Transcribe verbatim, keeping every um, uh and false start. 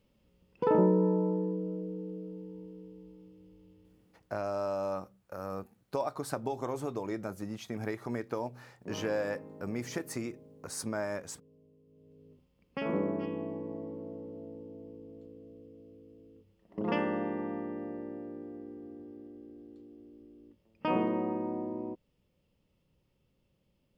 Uh, uh, to, ako sa Boh rozhodol jednať s dedičným hriechom, je to, že my všetci sme...